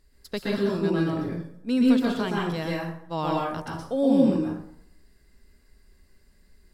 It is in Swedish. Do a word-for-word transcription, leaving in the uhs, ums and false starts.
spekulationerna nu. Min, Min första tanke var att om